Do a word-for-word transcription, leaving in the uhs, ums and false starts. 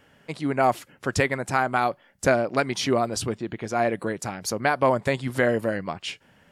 Thank you enough for taking the time out to let me chew on this with you because I had a great time. So Matt Bowen, thank you very, very much.